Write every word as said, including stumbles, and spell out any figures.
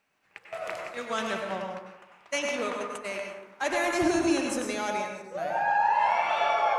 You're wonderful. Thank you, Open Stage. Are there any Whovians in the audience tonight?